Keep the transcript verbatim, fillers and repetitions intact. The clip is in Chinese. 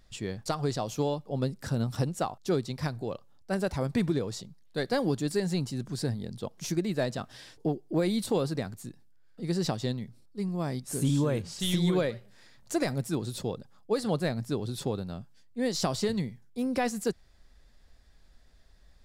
学章回小说，我们可能很早就已经看过了，但是在台湾并不流行。对，但我觉得这件事情其实不是很严重。举个例子来讲，我唯一错的是两个字，一个是小仙女，另外一个是 C 位 C 位，这两个字我是错的。为什么这两个字我是错的呢？因为小仙女应该是这